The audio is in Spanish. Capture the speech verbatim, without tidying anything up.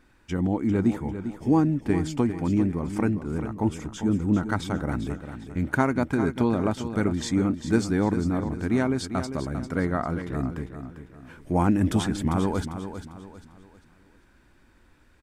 Llamó y le dijo: Juan, te estoy poniendo al frente de la construcción de una casa grande. Encárgate de toda la supervisión, desde ordenar materiales hasta la entrega al cliente. Juan, entusiasmado,